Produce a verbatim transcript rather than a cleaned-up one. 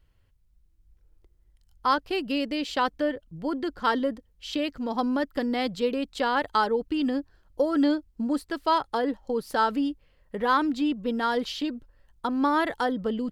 आखे गेदे शात्तर बुद्ध खालिद शेख मोहम्मद कन्नै जेह्‌ड़े चार आरोपी न, ओह् न मुस्तफा अल हौसावी, रामजी बिनालशिभ, अम्मार अल बलूची